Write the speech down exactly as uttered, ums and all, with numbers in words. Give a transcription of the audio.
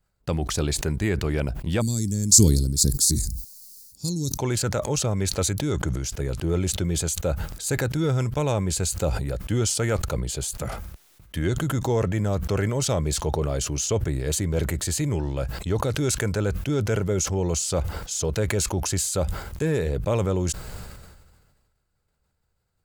luottamuksellisten tietojen ja maineen suojelemiseksi. Haluatko lisätä osaamistasi työkyvystä ja työllistymisestä sekä työhön palaamisesta ja työssä jatkamisesta? Työkykykoordinaattorin osaamiskokonaisuus sopii esimerkiksi sinulle, joka työskentelet työterveyshuollossa, sote-keskuksissa, T E-palveluissa